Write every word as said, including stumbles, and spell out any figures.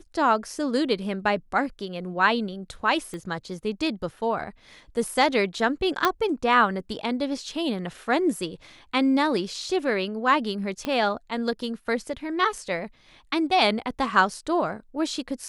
dogs saluted him by barking and whining twice as much as they did before, the setter jumping up and down at the end of his chain in a frenzy, and Nellie shivering, wagging her tail, and looking first at her master, and then at the house door, where she could